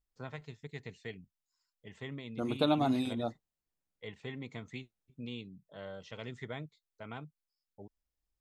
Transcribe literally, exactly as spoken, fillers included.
بس انا فاكر فكره الفيلم. الفيلم ان كان في بيتكلم اتنين عن ايه شغالين ده؟ في الفيلم كان فيه اتنين آه شغالين في بنك، تمام.